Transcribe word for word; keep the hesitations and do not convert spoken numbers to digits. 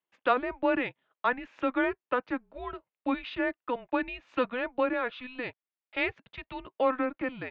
जालें बरें आनी सगळे ताचे गूण पयशे कंपनी सगळें बरें आशिल्लें हेच चिंतून ऑर्डर केल्लें